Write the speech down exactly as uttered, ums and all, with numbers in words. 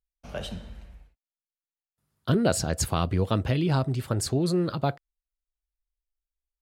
sprechen. Anders als Fabio Rampelli haben die Franzosen aber